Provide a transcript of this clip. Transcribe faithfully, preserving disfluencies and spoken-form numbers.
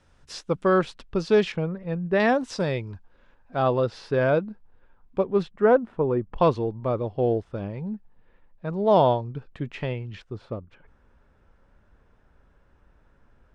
"It's the first position in dancing," Alice said, but was dreadfully puzzled by the whole thing, and longed to change the subject.